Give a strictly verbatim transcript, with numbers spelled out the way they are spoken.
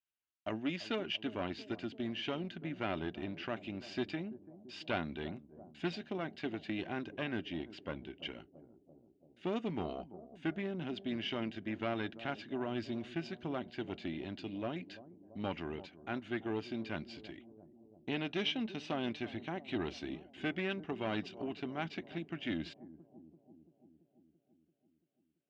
A research device that has been shown to be valid in tracking sitting, standing, physical activity, and energy expenditure. Furthermore, Fibion has been shown to be valid categorizing physical activity into light, moderate, and vigorous intensity. In addition to scientific accuracy, Fibion provides automatically produced